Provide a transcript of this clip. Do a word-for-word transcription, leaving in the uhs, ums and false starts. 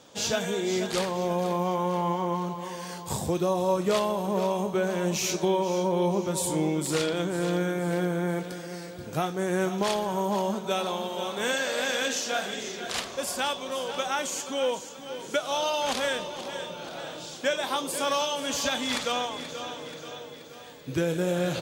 شهیدان خدایا به عشق و به سوز غم مادران شهید، به صبر و به اشک و به آه دل همسران شهیدان، دل